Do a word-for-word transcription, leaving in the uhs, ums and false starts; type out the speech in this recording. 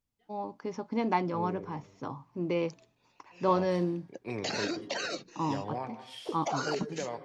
어 그래서 그냥 난 영화를 음. 봤어. 근데 어 너는 음 전 어 어때? 영화 어어. 아니 근데 막